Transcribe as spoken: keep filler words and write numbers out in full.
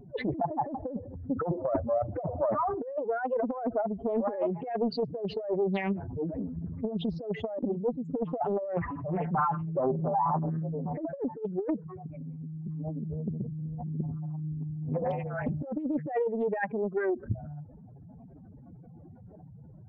Go for it, man. Go for it. Oh, there you go. I get a horse. I'll be camping. Gabby's just socializing here. She's socializing. This is Tisha and Laura. Oh my God, so flat. So he's excited to be back in the group.